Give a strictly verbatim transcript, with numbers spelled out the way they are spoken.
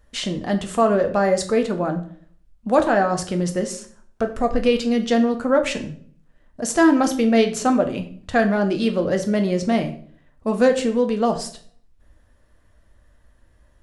and to follow it by as great a one. What, I ask him, is this, but propagating a general corruption? A stand must be made somebody, turn round the evil as many as may, or virtue will be lost.